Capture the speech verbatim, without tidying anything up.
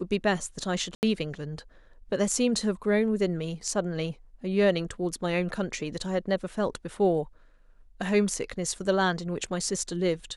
would be best that I should leave England, but there seemed to have grown within me, suddenly, a yearning towards my own country that I had never felt before, a homesickness for the land in which my sister lived,